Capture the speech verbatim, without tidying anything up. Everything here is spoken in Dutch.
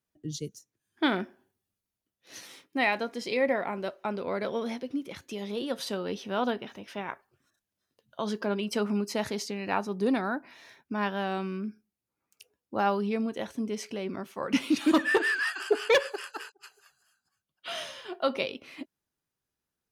zit. Huh. Nou ja, dat is eerder aan de, aan de orde. Al heb ik niet echt diarree of zo, weet je wel. Dat ik echt denk van ja, als ik er dan iets over moet zeggen, is het inderdaad wel dunner. Maar um, wauw, hier moet echt een disclaimer voor. Oké. Okay.